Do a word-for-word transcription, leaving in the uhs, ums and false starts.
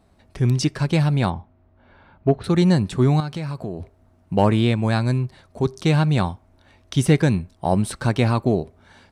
듬직하게 하며 목소리는 조용하게 하고 머리의 모양은 곧게 하며 기색은 엄숙하게 하고